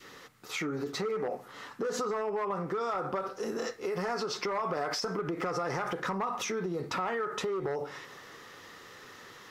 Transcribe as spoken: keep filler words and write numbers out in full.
through the table. This is all well and good, but it has its drawbacks simply because I have to come up through the entire table